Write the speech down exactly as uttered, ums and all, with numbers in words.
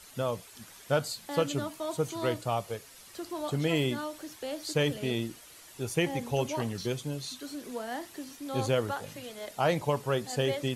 No, that's um, such a such a great topic. To me, now, safety, the safety um, culture the in your business doesn't work because there's no is everything. Battery in it. I incorporate um, safety